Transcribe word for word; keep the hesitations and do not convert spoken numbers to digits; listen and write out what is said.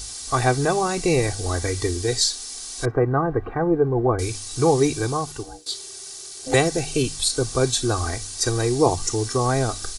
I have no idea why they do this, as they neither carry them away nor eat them afterwards. There the heaps of buds lie till they rot or dry up,